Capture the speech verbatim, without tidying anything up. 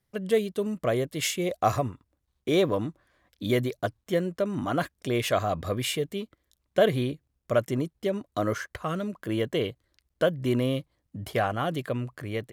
अर्जयितुं प्रयतिष्ये अहम् । एवं यदि अत्यन्तं मनःक्लेशः भविष्यति तर्हि प्रतिनित्यम् अनुष्ठानं क्रियते तद्दिने ध्यानादिकं क्रियते